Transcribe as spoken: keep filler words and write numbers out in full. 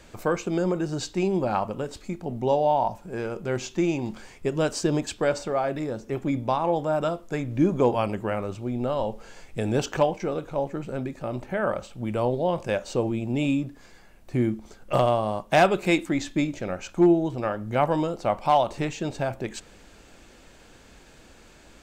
The First Amendment is a steam valve. It lets people blow off uh, their steam. It lets them express their ideas. If we bottle that up, they do go underground, as we know, in this culture, other cultures, and become terrorists. We don't want that. So we need to uh, advocate free speech in our schools and our governments. Our politicians have to